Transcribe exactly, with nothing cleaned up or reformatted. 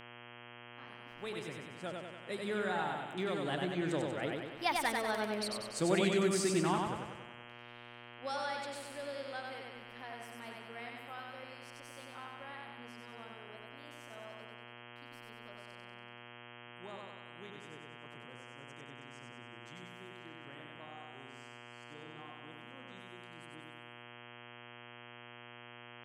Wait a second. So uh, you're uh, you're eleven years old, right? Yes, I'm eleven years old. So what are you doing singing opera? Well, I just really love it because my grandfather used to sing opera and he's no longer with me, so it keeps me close to him. Well, wait a second. Okay, let's let's get into something here. Do you think your grandpa is still not with you, or do you think he's with you?